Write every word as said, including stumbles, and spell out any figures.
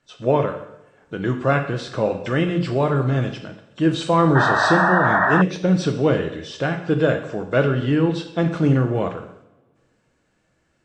It's water. The new practice, called drainage water management, gives farmers a simple and inexpensive way to stack the deck for better yields and cleaner water.